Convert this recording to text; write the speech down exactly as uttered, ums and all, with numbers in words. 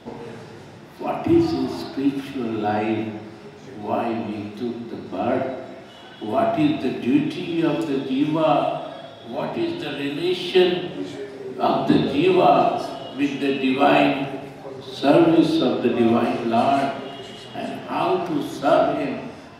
What is your spiritual life? Why we took the birth? What is the duty of the jiva? What is the relation of the jiva with the divine service of the divine Lord? And how to serve Him?